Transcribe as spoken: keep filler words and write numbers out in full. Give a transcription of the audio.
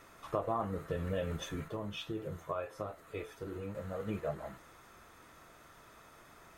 Verband mit dem Namen Python steht im Freizeit Efteling in den Niederlanden.